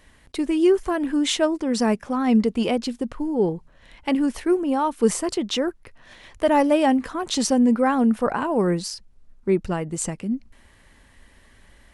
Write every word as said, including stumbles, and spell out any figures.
To the youth on whose shoulders I climbed at the edge of the pool, and who threw me off with such a jerk that I lay unconscious on the ground for hours," replied the second.